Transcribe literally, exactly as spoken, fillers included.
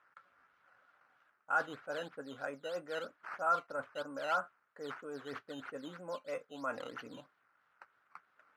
A differenza di Heidegger, Sartre affermerà che il suo esistenzialismo è umanesimo.